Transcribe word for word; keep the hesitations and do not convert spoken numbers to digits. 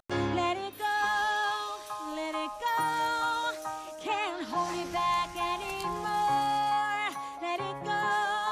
Let it go, let it go. Can't hold it back anymore. Let it go.